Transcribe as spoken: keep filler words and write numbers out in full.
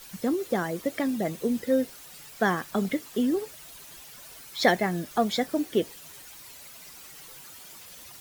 chống chọi với căn bệnh ung thư và ông rất yếu, sợ rằng ông sẽ không kịp